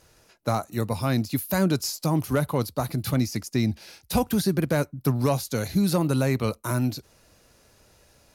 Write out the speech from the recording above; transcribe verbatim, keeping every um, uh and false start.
that you're behind. You founded Stomped Records back in twenty sixteen. Talk to us a bit about the roster, who's on the label, and